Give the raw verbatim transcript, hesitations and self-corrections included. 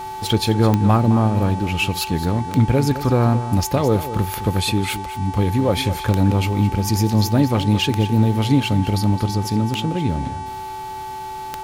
trzeciego Marma Rajdu Rzeszowskiego. Imprezy, która na stałe w, już pojawiła się w kalendarzu imprez, jest jedną z najważniejszych, jak nie najważniejszą imprezą motoryzacyjną w naszym regionie.